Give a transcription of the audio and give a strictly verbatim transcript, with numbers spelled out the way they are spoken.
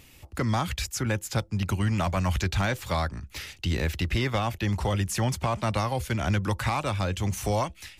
Gemacht. Zuletzt hatten die Grünen aber noch Detailfragen. Die F D P warf dem Koalitionspartner daraufhin eine Blockadehaltung vor.